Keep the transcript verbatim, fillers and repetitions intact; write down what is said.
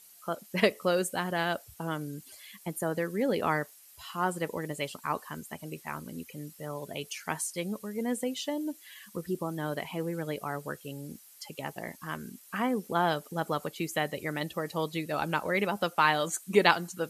cl- close that up. Um, and so there really are positive organizational outcomes that can be found when you can build a trusting organization where people know that, hey, we really are working together. Um, I love, love, love what you said that your mentor told you, though. I'm not worried about the files. Get out into the